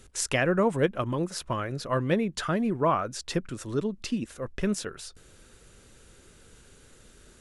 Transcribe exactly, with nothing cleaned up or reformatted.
Scattered over it, among the spines, are many tiny rods tipped with little teeth or pincers.